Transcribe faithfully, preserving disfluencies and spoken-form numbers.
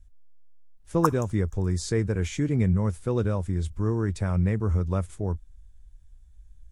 Philadelphia police say that a shooting in North Philadelphia's Brewerytown neighborhood left four